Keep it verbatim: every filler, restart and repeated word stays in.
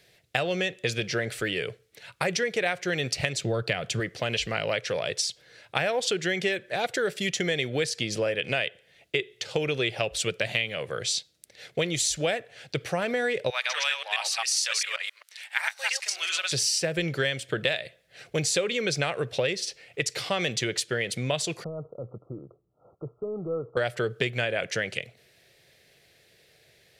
Element is the drink for you. I drink it after an intense workout to replenish my electrolytes. I also drink it after a few too many whiskeys late at night. It totally helps with the hangovers. When you sweat, the primary electrolyte loss is sodium. Athletes can lose up to seven grams per day. When sodium is not replaced, it's common to experience muscle cramps and fatigue. The same goes for after a big night out drinking.